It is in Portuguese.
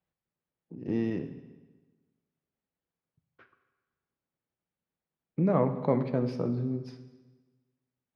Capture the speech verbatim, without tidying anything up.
E. Não, como que é nos Estados Unidos?